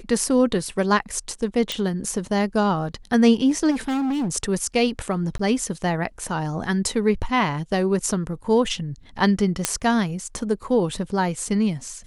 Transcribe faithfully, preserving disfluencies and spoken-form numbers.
disorders relaxed the vigilance of their guard, and they easily found means to escape from the place of their exile and to repair, though with some precaution, and in disguise, to the court of Licinius.